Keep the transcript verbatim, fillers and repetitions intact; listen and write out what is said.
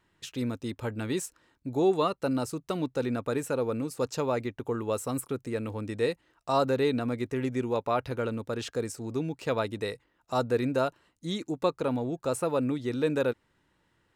ಶ್ರೀಮತಿ ಫಡ್ನವಿಸ್, ಗೋವಾ ತನ್ನ ಸುತ್ತಮುತ್ತಲಿನ ಪರಿಸರವನ್ನು ಸ್ವಚ್ಛವಾಗಿಟ್ಟುಕೊಳ್ಳುವ ಸಂಸ್ಕೃತಿಯನ್ನು ಹೊಂದಿದೆ, ಆದರೆ ನಮಗೆ ತಿಳಿದಿರುವ ಪಾಠಗಳನ್ನು ಪರಿಷ್ಕರಿಸುವುದು ಮುಖ್ಯವಾಗಿದೆ, ಆದ್ದರಿಂದ ಈ ಉಪಕ್ರಮವು ಕಸವನ್ನು ಎಲ್ಲೆಂದರಲ್ಲಿ